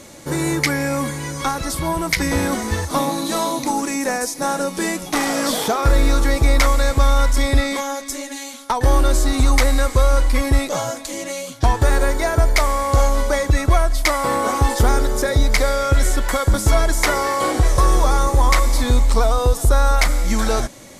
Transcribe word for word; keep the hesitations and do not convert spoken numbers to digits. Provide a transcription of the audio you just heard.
Be real, I just wanna feel on your booty, that's not a big deal. Shawty, you drinking on that martini. I wanna see you in the bikini. Or better get a thong, baby, what's wrong? Trying to tell you, girl, it's the purpose of the song. Ooh, I want you closer. You look